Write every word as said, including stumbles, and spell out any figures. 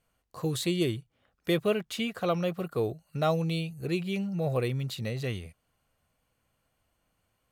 खौसेयै, बेफोर थि खालामनायफोरखौ नावनि रिगिं महरै मिन्थिनाय जायो।